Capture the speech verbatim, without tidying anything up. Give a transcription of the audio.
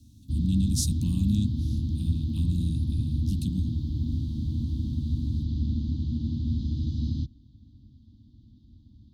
Měnily se plány, ale díky Bohu.